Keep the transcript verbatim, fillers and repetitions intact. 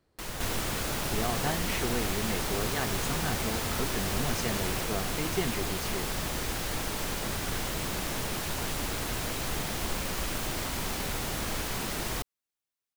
里奥丹是位于美国亚利桑那州可可尼诺县的一个非建制地区。